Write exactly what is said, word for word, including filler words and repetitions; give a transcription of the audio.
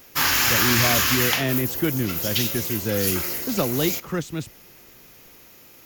that we have here, and it's good news. I think this is a this is a late Christmas